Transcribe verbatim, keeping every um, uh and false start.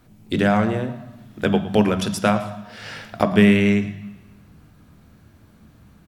ideálně, nebo podle představ, aby